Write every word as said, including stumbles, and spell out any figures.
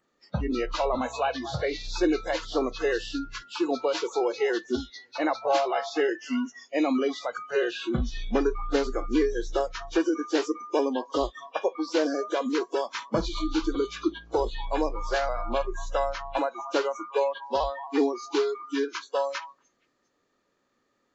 Give me a call, I might slide in your face. Send a package on a parachute. She gon' bust it for a hairdo. And I ball like Syracuse. And I'm laced like a pair of shoes. Money, music, I'm here, head start. Chase the chance of following my car. I fuck with Zana, head got me a bar. Watch you, bitch, let you cook the bar. I'm on the sound, I'm up at the star. I might just take off a guard bar. You know what's good, get it started.